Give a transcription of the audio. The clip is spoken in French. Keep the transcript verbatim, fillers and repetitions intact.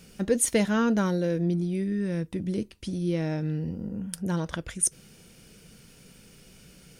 un peu différent dans le milieu euh, public puis euh, dans l'entreprise.